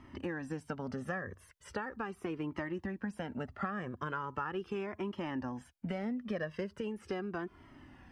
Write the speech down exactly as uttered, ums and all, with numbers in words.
irresistible desserts. Start by saving thirty-three percent with Prime on all body care and candles. Then get a fifteen stem bunch.